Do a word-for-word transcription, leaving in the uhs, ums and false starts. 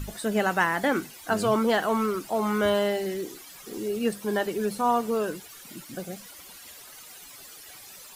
också hela världen. Alltså mm. om, om, om just när det U S A går,